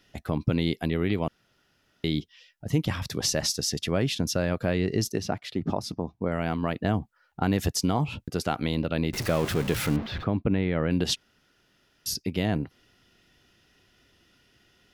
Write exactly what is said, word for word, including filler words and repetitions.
a company and you really want to be, I think you have to assess the situation and say, okay, is this actually possible where I am right now? And if it's not, does that mean that I need to go to a different company or industry? Again,